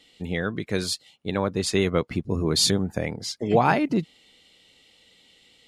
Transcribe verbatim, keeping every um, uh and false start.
here because you know what they say about people who assume things. Why did